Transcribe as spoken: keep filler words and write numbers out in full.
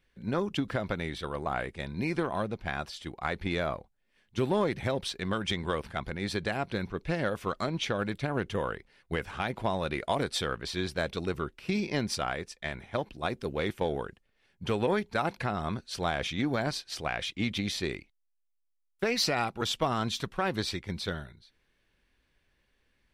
No two companies are alike, and neither are the paths to I P O. Deloitte helps emerging growth companies adapt and prepare for uncharted territory with high-quality audit services that deliver key insights and help light the way forward. Deloitte.com slash US slash EGC. FaceApp responds to privacy concerns.